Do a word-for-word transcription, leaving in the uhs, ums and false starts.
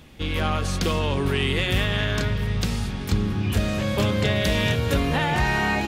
Your story ends. Forget the past.